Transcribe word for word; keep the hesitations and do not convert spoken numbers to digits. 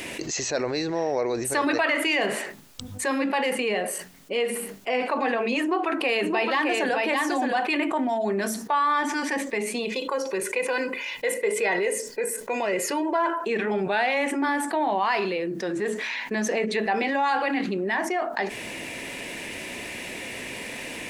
si sea lo mismo o algo diferente. Son muy parecidas, son muy parecidas. Es eh, como lo mismo porque es bailando, porque solo es bailando, que Zumba solo... tiene como unos pasos específicos, pues que son especiales, pues como de Zumba, y Rumba es más como baile. Entonces, no sé, yo también lo hago en el gimnasio. Al...